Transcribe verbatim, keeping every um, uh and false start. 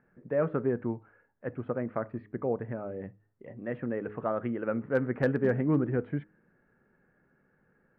Det er jo så ved, at du, at du så rent faktisk begår det her øh, ja, nationale forræderi, eller hvad man, hvad man vil kalde det, ved at hænge ud med det her tysk.